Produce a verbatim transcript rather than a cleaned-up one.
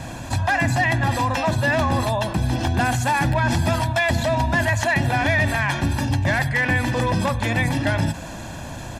Parecen adornos de oro, las aguas con un beso humedecen la arena, que aquel embrujo tiene encanto.